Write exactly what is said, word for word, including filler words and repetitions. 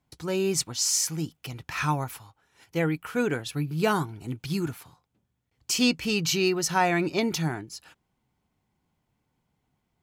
Displays were sleek and powerful. Their recruiters were young and beautiful. T P G was hiring interns,